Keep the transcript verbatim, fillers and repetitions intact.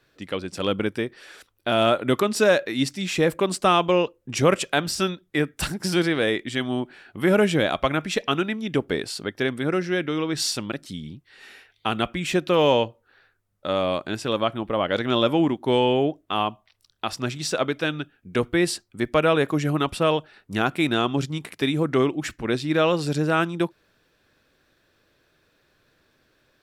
té kauzy celebrity. Uh, dokonce jistý šéf-konstábl George Empson je tak zuřivej, že mu vyhrožuje a pak napíše anonymní dopis, ve kterém vyhrožuje Doyleovi smrtí a napíše to uh, jen si levák nebo pravák a řekne levou rukou a, a snaží se, aby ten dopis vypadal jako, že ho napsal nějaký námořník, který ho Doyle už podezíral z řezání do